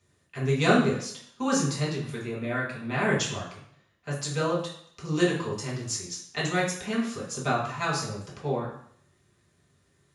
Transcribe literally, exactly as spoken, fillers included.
And the youngest, who was intended for the American marriage market, has developed political tendencies and writes pamphlets about the housing of the poor.